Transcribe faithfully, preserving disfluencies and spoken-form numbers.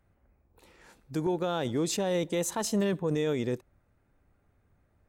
느고가 요시야에게 사신을 보내어 이르되